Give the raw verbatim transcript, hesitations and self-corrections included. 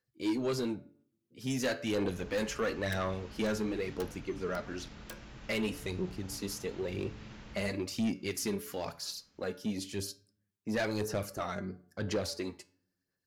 it wasn't. He's at the end of the bench right now. He hasn't been able to give the Raptors anything consistently, and he it's in flux. Like he's just he's having a tough time adjusting to